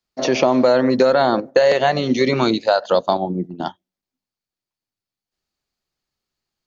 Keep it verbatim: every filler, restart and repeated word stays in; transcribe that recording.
چشام برمیدارم دقیقا اینجوری محیط اطرافمو میبینم.